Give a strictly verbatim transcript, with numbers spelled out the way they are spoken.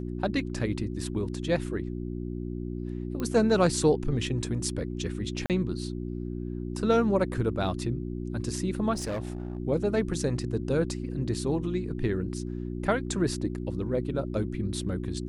had dictated this will to Geoffrey. It was then that I sought permission to inspect Geoffrey's chambers, to learn what I could about him, and to see for myself whether they presented the dirty and disorderly appearance characteristic of the regular opium smoker's